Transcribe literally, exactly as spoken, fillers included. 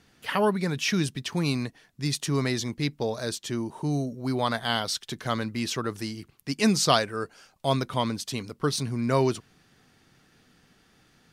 How are we going to choose between these two amazing people as to who we want to ask to come and be sort of the, the insider on the Commons team, the person who knows